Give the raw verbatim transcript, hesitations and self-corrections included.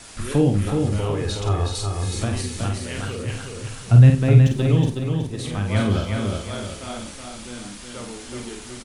performed that laborious task best, best, best, and then made to the north, the north, Hispaniola.